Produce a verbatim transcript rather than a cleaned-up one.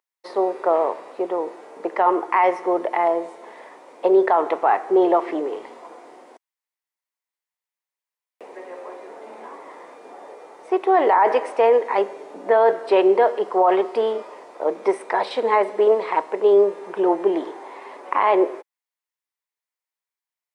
So, uh, you know, become as good as any counterpart, male or female. See, to a large extent, I, the gender equality uh, discussion has been happening globally, and